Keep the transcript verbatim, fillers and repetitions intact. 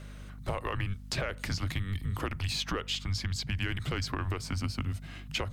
I mean, tech is looking incredibly stretched and seems to be the only place where investors are sort of chucking